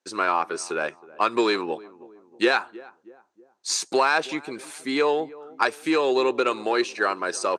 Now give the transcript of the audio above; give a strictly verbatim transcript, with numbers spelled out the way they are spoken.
is my office today. Unbelievable. Yeah. Splash, you can feel, I feel a little bit of moisture on myself